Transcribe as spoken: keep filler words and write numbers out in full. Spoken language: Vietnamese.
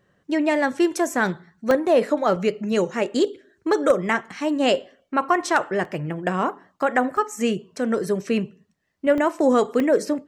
Nhiều nhà làm phim cho rằng vấn đề không ở việc nhiều hay ít, mức độ nặng hay nhẹ, mà quan trọng là cảnh nóng đó có đóng góp gì cho nội dung phim. Nếu nó phù hợp với nội dung